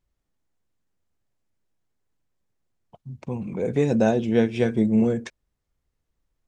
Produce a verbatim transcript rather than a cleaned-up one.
Pô, é verdade, já, já vi uma.